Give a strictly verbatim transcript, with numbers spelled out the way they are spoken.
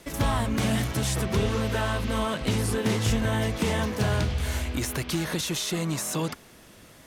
То, что было давно изувечено кем-то. Из таких ощущений сот